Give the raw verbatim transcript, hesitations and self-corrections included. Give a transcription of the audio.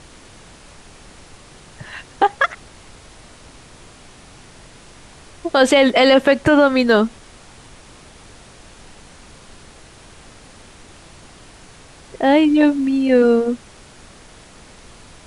O sea, el, el efecto dominó. Ay, Dios mío.